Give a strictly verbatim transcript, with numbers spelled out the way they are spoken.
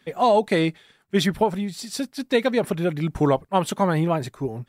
Åh, oh, okay. Hvis vi prøver, fordi så, så dækker vi ham for det der lille pull-up. Nå, så kommer han hele vejen til kurven.